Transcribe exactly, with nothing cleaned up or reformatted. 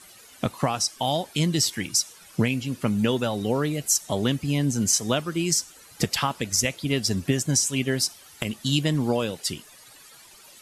across all industries, ranging from Nobel laureates, Olympians, and celebrities to top executives and business leaders, and even royalty.